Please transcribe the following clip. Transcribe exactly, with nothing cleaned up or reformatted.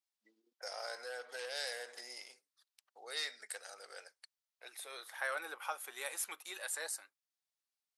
على بالي. هو ايه اللي كان على بالك؟ الس- الحيوان اللي بحرف الياء اسمه تقيل اساسا.